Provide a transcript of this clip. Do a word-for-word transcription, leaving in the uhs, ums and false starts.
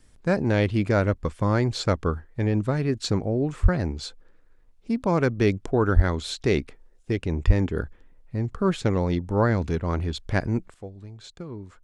That night he got up a fine supper and invited some old friends. He bought a big porterhouse steak, thick and tender, and personally broiled it on his patent folding stove.